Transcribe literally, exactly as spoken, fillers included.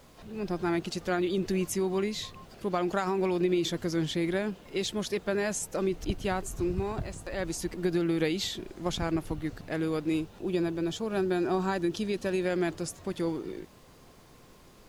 Mondhatnám egy kicsit talán intuícióból is. Próbálunk ráhangolódni mi is a közönségre, és most éppen ezt, amit itt játsztunk ma, ezt elviszük Gödöllőre is, vasárnap fogjuk előadni ugyanebben a sorrendben, a Haydn kivételével, mert azt Potyó